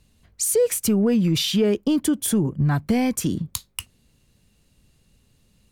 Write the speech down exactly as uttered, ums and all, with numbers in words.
sixty wey you share into two na thirty.